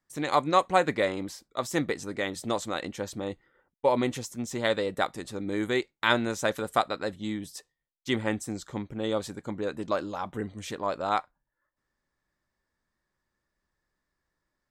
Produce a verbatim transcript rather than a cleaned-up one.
So I've not played the games. I've seen bits of the games. It's not something that interests me. But I'm interested in see how they adapt it to the movie. And as I say, for the fact that they've used Jim Henson's company, obviously the company that did like Labyrinth and shit like that.